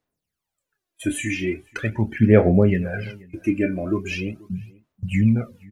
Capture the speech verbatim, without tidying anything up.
Ce sujet, très populaire au Moyen Âge, est également l'objet d'une